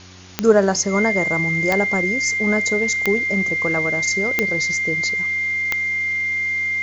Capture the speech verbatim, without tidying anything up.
Durant la Segona Guerra Mundial a París, una jove escull entre col·laboració i resistència.